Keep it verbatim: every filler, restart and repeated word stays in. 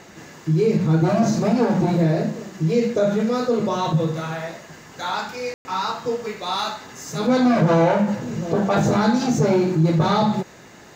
ये हदीस नहीं होती है, ये तर्जुमातुल बाब होता है, ताकि आपको कोई बात समझ में हो तो आसानी से ये बाब